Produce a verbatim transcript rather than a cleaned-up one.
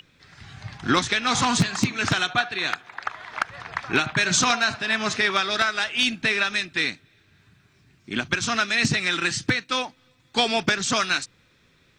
Los que no son sensibles a la patria, las personas tenemos que valorarla íntegramente. Y las personas merecen el respeto como personas.